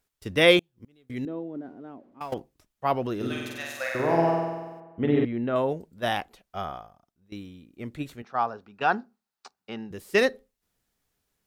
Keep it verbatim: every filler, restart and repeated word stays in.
today, many of you know, and I'll, I'll probably allude to this later on, many of you know that uh, the impeachment trial has begun in the Senate.